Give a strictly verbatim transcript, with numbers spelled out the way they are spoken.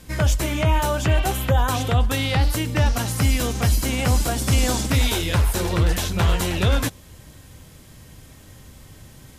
То, что я уже достал, чтобы я тебя простил, простил, простил. Ты ее целуешь, но не любишь.